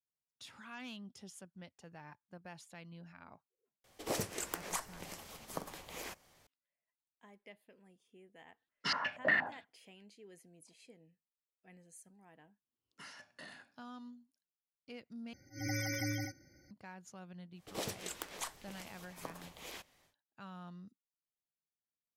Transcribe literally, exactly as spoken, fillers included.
trying to submit to that the best I knew how at the time. I definitely hear that. How did that change you as a musician and as a songwriter? Um, it made God's love in a deeper way than I ever had. Um,